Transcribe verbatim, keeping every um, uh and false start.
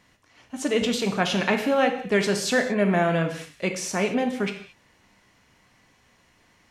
That's an interesting question. I feel like there's a certain amount of excitement for